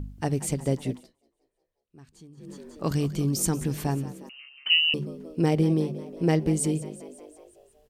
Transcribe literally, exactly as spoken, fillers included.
avec celle d'adulte. Martine aurait été une simple femme, mal aimée, mal baisée,